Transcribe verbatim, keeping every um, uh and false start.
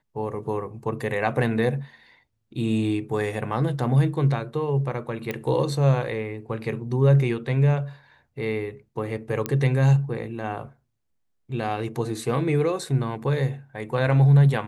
por, por, por querer aprender. Y pues hermano, estamos en contacto para cualquier cosa, eh, cualquier duda que yo tenga, eh, pues espero que tengas pues la, la disposición, mi bro. Si no, pues ahí cuadramos una llamada.